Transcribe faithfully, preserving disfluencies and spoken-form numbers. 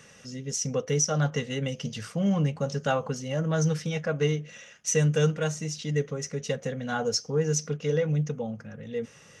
Inclusive, assim, botei só na T V meio que de fundo enquanto eu estava cozinhando, mas no fim acabei sentando para assistir depois que eu tinha terminado as coisas, porque ele é muito bom, cara. Ele é